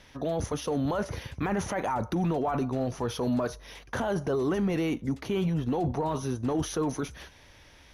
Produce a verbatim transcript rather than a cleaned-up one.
going for so much. Matter of fact, I do know why they going for so much. Cause the limited, you can't use no bronzes, no silvers.